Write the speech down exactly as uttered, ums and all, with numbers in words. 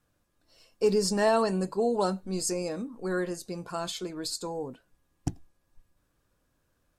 It is now in the Goolwa Museum, where it has been partially restored.